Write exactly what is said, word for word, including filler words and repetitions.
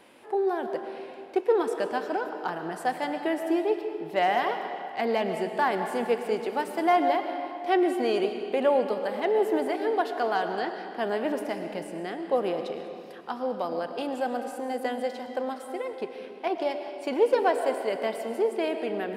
Bunlardır. Tibbi maska taxırıq, ara məsafəni gözləyirik və əllərimizi daim dezinfeksiya edici vasitələrlə təmizləyirik. Belə olduqda həm özümüzü, həm başqalarını koronavirus təhlükəsindən qoruyacağıq. Ağıllı balalar, eyni zamanda sizin nəzərinizə çatdırmaq istəyirəm ki, əgər televiziya vasitəsilə dərsimizi izləyə bilməmişsiniz,